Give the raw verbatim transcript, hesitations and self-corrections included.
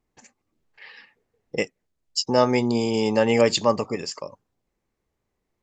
え、ちなみに何が一番得意ですか？